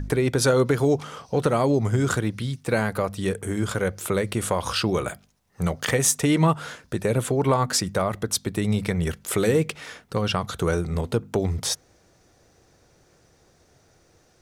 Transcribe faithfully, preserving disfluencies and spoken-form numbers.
betrieben sollen bekommen oder auch um höhere Beiträge an die höheren Pflegefachschulen. Noch kein Thema. Bei dieser Vorlage sind die Arbeitsbedingungen in der Pflege. Da ist aktuell noch der Bund